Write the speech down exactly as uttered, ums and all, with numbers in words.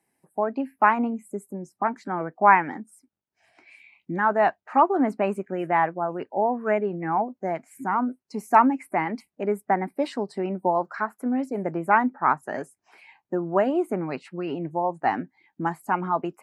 for defining systems' functional requirements. Now, the problem is basically that while we already know that some, to some extent it is beneficial to involve customers in the design process, the ways in which we involve them must somehow be